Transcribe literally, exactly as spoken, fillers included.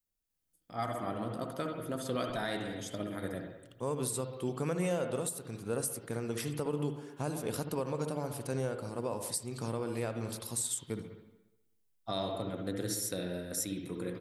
اعرف معلومات اكتر وفي نفس الوقت عادي يعني اشتغل في حاجه تانية. اه بالظبط. وكمان هي دراستك، انت درست الكلام ده، مش انت برضو هل في- خدت برمجة طبعا في تانية كهرباء او في سنين كهرباء اللي هي قبل ما تتخصص وكده؟ اه كنا بندرس سي بروجرام.